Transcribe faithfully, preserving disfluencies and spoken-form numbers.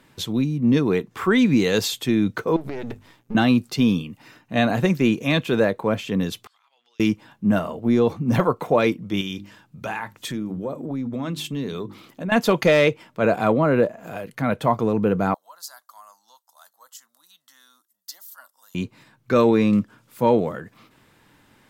as we knew it previous to COVID nineteen? And I think the answer to that question is probably no. We'll never quite be back to what we once knew, and that's okay. But I wanted to uh, kind of talk a little bit about what is that going to look like? What should we do differently going forward?